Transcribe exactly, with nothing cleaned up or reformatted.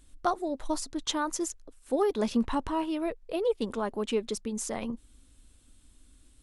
but for all possible chances, avoid letting Papa hear anything like what you have just been saying.